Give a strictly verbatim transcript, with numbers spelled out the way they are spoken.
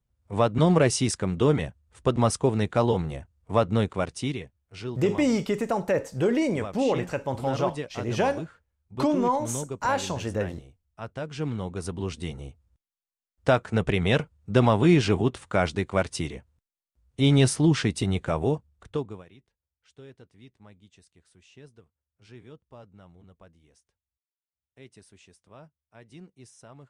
В одном российском доме, в подмосковной Коломне, в одной квартире, жил Des pays qui étaient en tête de ligne pour les traitements transgenres chez les jeunes commencent à changer d'avis. А также много заблуждений. Так, например, домовые живут в каждой квартире. И не слушайте никого, кто говорит, что этот вид магических существ живет по одному на подъезд. Эти существа – один из самых